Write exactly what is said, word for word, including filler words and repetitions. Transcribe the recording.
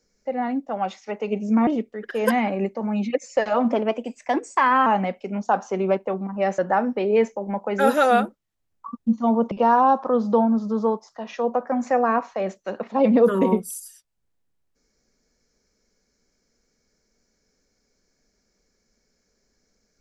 Treinar, então, acho que você vai ter que desmarcar, porque, né, ele tomou injeção, então ele vai ter que descansar, né, porque não sabe se ele vai ter alguma reação da vespa, alguma coisa uhum. assim. Então eu vou ligar para os donos dos outros cachorros para cancelar a festa. Eu falei, meu Deus. Nossa.